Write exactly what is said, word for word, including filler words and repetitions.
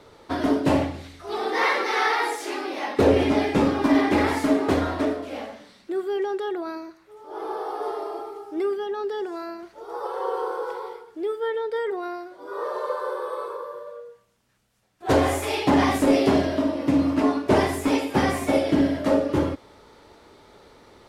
Nous venons de loin. Nous venons de loin. Nous venons de loin. Passez, passez le bon moment. Passez, passez le bon moment.